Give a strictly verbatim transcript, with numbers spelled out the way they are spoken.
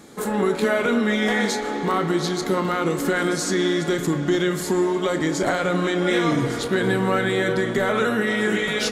From academies, my bitches come out of fantasies. They forbidden fruit like it's Adam and Eve. Spending money at the gallery.